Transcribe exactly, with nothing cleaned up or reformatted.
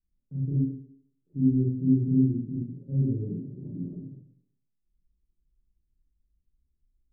I think two or three hundred feet over it or whatnot.